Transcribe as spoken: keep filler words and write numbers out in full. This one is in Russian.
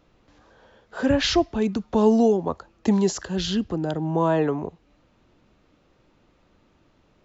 хорошо пойду поломок ты мне скажи по нормальному